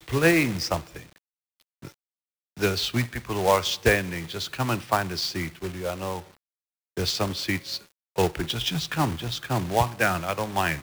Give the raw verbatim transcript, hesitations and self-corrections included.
playing something. The sweet people who are standing, just come and find a seat, will you? I know there's some seats open. Just, just come, just come. Walk down. I don't mind.